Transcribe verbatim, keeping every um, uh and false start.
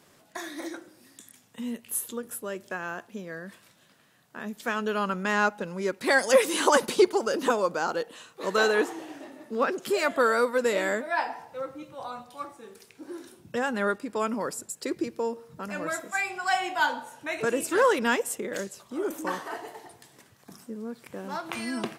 It looks like that here. I found it on a map, and we apparently are the only people that know about it. Although there's one camper over there. Correct. There were people on horses. Yeah, and there were people on horses. Two people on and horses. And we're freeing the ladybugs. Make but it's really nice here. It's beautiful. You look. Uh, Love you. Yeah.